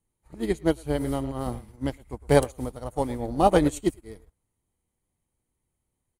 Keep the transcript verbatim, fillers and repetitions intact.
Λίγες μέρες έμειναν μέχρι το πέρας του μεταγραφών. Η ομάδα ενισχύθηκε.